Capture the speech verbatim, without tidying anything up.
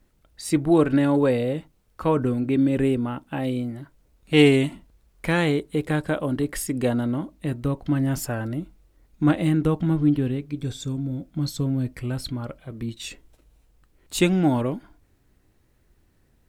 Sibuor ne oweye ka odong' gi mirima ahinya. Ee, kae e kaka ondik siganano e dhok manyasani, ma en dhok mawinjore gi josomo masomo e klas mar abich. Chieng' moro,